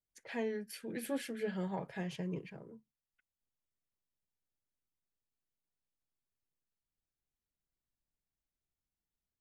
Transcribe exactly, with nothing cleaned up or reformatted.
看日出，日出是不是很好看？山顶上的。